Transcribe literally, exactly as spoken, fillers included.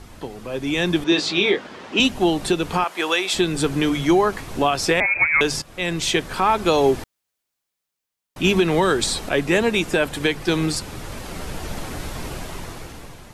by the end of this year, equal to the populations of New York, Los Angeles, and Chicago. Even worse, identity theft victims